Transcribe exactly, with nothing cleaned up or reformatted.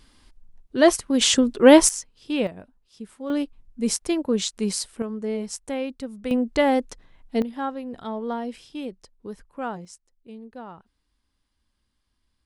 Lest we should rest here, he fully distinguished this from the state of being dead and having our life hid with Christ in God.